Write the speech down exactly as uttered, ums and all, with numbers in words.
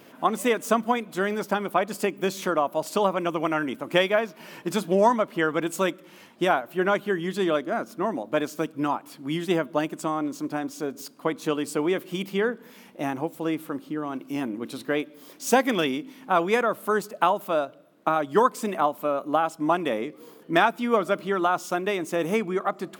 Honestly, at some point during this time, if I just take this shirt off, I'll still have another one underneath, okay, guys? It's just warm up here, but it's like, yeah, if you're not here, usually you're like, yeah, it's normal, but it's like not. We usually have blankets on, and sometimes it's quite chilly, so we have heat here, and hopefully from here on in, which is great. Secondly, uh, we had our first Alpha, uh, Yorkson Alpha last Monday. Matthew, I was up here last Sunday and said, hey, we were up to